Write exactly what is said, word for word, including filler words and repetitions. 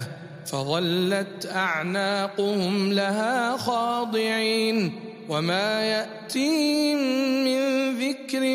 فظلت أعناقهم لها خاضعين وما يأتيهم من ذكر